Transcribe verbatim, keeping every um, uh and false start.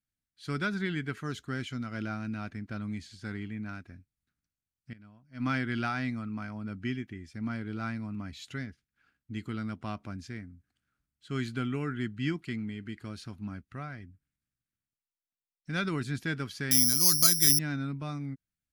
So that's really the first question na kailangan natin tanongin sa sarili natin. You know, am I relying on my own abilities? Am I relying on my strength? Hindi ko lang napapansin. So is the Lord rebuking me because of my pride? In other words, instead of saying, Lord, bakit ganyan? Ano bang